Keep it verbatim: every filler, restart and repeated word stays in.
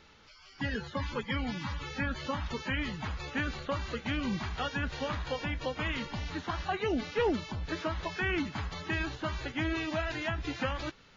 This one's for you, this one's for me, this one's for you, and this one's for me, for me. This one's for you, you, this one's for me, this one's for you, and the empty drum.